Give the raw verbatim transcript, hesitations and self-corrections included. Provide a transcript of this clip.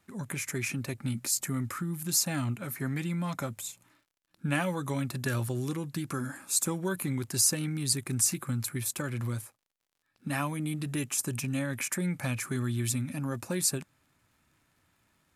orchestration techniques to improve the sound of your MIDI mockups. Now we're going to delve a little deeper, still working with the same music and sequence we've started with. Now we need to ditch the generic string patch we were using and replace it